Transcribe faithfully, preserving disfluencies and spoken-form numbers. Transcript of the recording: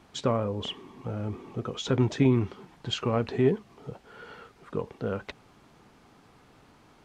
styles. Um, I've got seventeen described here. We've got uh,